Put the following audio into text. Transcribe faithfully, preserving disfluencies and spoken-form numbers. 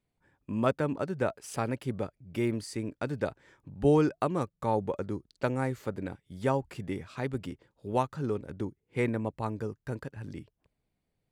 ꯃꯇꯝ ꯑꯗꯨꯗ ꯁꯥꯟꯅꯈꯤꯕ ꯒꯦꯝꯁꯤꯡ ꯑꯗꯨꯗ ꯕꯣꯜ ꯑꯃ ꯀꯥꯎꯕ ꯑꯗꯨ ꯇꯉꯥꯏꯐꯗꯅ ꯌꯥꯎꯈꯤꯗꯦ ꯍꯥꯏꯕꯒꯤ ꯋꯥꯈꯜꯂꯣꯟ ꯑꯗꯨ ꯍꯦꯟꯅ ꯃꯄꯥꯡꯒꯜ ꯀꯟꯈꯠꯍꯜꯂꯤ꯫